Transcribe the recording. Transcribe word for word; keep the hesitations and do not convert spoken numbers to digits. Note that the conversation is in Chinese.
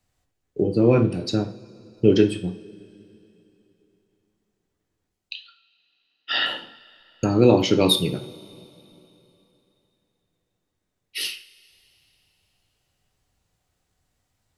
我在外面打架，你有证据吗？哪个老师告诉你的？